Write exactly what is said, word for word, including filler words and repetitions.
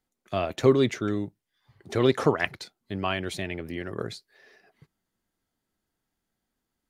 uh, totally true, totally correct in my understanding of the universe.